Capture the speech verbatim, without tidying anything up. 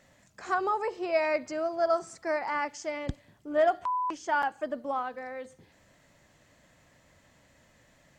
Come over here, do a little skirt action, little shot for the bloggers.